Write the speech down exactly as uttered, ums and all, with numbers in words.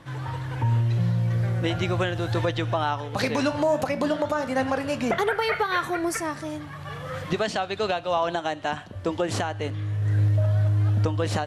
Na hindi ko pa natutupad yung pangako ko. Pakibulong mo, pakibulong mo pa, hindi namin marinig eh. Ano ba yung pangako mo sa akin? Di ba sabi ko gagawa ko ng kanta tungkol sa atin? Tungkol sa